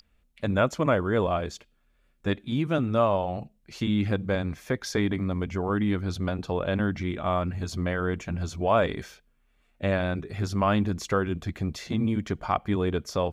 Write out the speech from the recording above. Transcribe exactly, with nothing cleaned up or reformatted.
And that's when I realized that even though he had been fixating the majority of his mental energy on his marriage and his wife, and his mind had started to continue to populate itself